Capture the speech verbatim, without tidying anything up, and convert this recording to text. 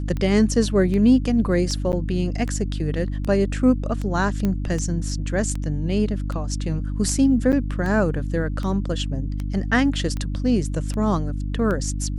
The dances were unique and graceful, being executed by a troupe of laughing peasants dressed in native costume who seemed very proud of their accomplishment and anxious to please the throng of tourists